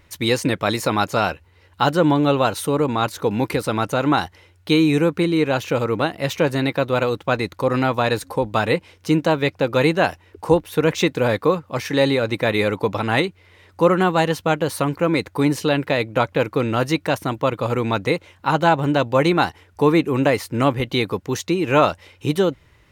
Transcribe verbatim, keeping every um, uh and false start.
SBS Nepali समाचार आज मंगलबार सोह्र मार्चको मुख्य समाचारमा केही युरोपेली राष्ट्रहरूमा एस्ट्राजेनेकाद्वारा उत्पादित कोरोना भाइरस खोपबारे चिन्ता व्यक्त गरिँदा खोप सुरक्षित रहेको अस्ट्रेलियाली अधिकारीहरूको भनाई, कोरोना भाइरसबाट संक्रमित क्विन्सल्यान्डका एक डाक्टरको नजिकका सम्पर्कहरूमध्ये आधाभन्दा बढीमा कोभिड उन्नाइस नभेटिएको पुष्टि र हिजो